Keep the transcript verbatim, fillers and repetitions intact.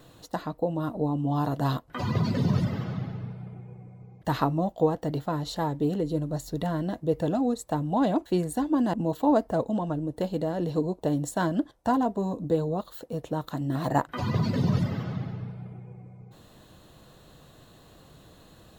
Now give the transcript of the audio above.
استحكم ومعارضة. تحمق قوات الدفاع الشعبي لجنوب السودان بتلوث مويه في زمن مفوض الأمم المتحدة لحقوق الإنسان طلبوا بوقف إطلاق النار.